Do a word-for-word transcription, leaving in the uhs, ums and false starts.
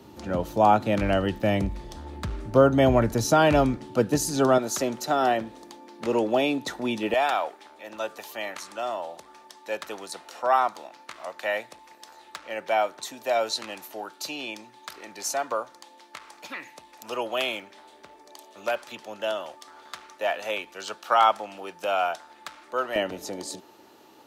you know, flocking and everything. Birdman wanted to sign him, but this is around the same time Lil Wayne tweeted out and let the fans know that there was a problem, okay? In about two thousand fourteen, in December, Lil Wayne let people know that, hey, there's a problem with uh, Birdman.